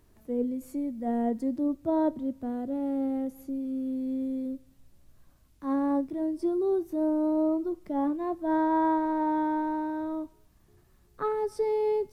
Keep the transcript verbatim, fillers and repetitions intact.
Felicidade do pobre parece a grande ilusão do carnaval. A gente